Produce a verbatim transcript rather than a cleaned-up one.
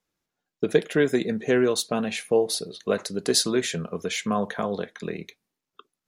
The victory of the Imperial Spanish forces led to the dissolution of the Schmalkaldic League.